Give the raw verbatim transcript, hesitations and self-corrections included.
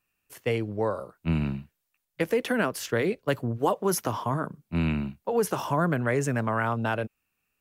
if they were. Mm. If they turn out straight, like what was the harm? Mm. What was the harm in raising them around that